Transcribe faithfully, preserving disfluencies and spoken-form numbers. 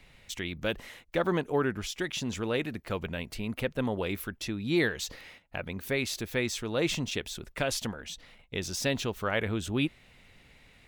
But government-ordered restrictions related to COVID nineteen kept them away for two years. Having face-to-face relationships with customers is essential for Idaho's wheat